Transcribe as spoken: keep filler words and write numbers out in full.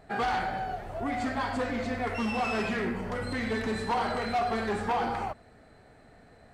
Back, reaching out to each and every one of you. We're feeling this vibe, we're loving this vibe.